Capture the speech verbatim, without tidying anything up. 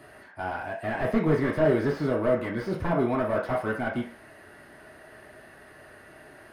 Uh, and I think what he's going to tell you is this is a road game. This is probably one of our tougher, if not the